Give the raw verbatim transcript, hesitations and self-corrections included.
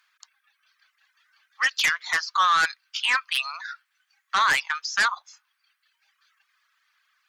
Richard has gone camping by himself.